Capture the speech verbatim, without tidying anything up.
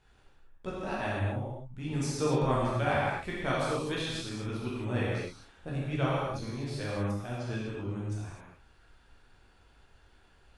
But that animal, being still upon his back, kicked out so viciously with his wooden legs that he beat off as many assailants as did the women inside.